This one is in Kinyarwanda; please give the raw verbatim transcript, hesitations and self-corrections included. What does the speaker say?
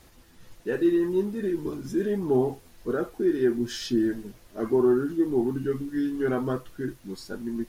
Yaririmbye indirimbo zirimo “Urakwiriye gushimwa”, agorora ijwi mu buryo bw'inyuramatwi busa n'imicurane.